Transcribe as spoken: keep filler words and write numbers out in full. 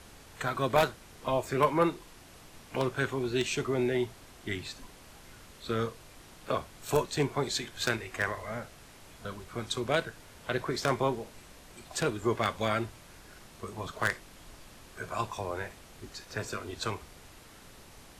Can't go bad after the allotment. All I paid for was the sugar and the yeast. So, oh, fourteen point six percent it came out right, so which wasn't too bad. Had a quick sample, you could tell it was real bad wine, but it was quite a bit of alcohol in it. You could taste it on your tongue.